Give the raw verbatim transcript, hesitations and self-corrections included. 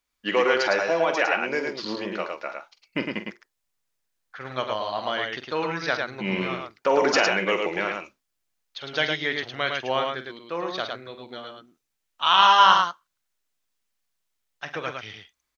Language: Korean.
이거를 잘 사용하지 않는 그룹인가 보다. 그런가 봐. 아마 이렇게 떠오르지 않는 거 보면 음, 떠오르지 않는 걸 보면 전자기기를 정말 좋아하는데도 떠오르지 않는 거 보면 아! 알 것 같아.